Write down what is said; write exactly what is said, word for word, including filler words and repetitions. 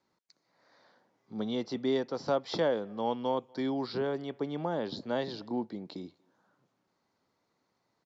мне тебе это сообщаю но но ты уже не понимаешь знаешь глупенький